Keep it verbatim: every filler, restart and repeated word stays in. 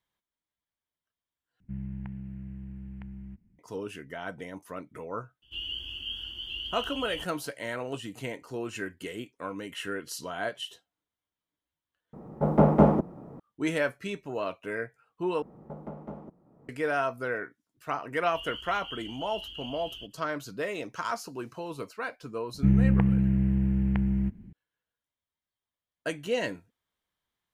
Close your goddamn front door? How come when it comes to animals you can't close your gate or make sure it's latched? We have people out there who will get out of their get off their property multiple, multiple times a day and possibly pose a threat to those in the neighborhood. Again,